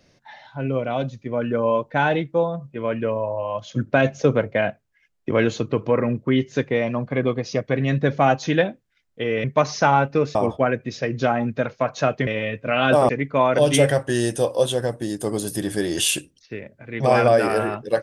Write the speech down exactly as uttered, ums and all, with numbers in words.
Allora, oggi ti voglio carico, ti voglio sul pezzo perché ti voglio sottoporre un quiz che non credo che sia per niente facile e in passato, col Ah, quale ti sei già interfacciato e tra l'altro ah, ti ho già ricordi, capito, ho già capito a cosa ti riferisci. sì, Vai, vai, ri- riguarda